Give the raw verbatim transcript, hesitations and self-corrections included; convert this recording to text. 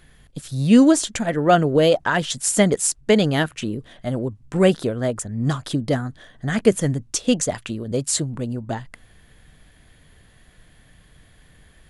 If you was to try to run away, I should send it spinning after you, and it would break your legs and knock you down, and I could send the Tigs after you, and they'd soon bring you back.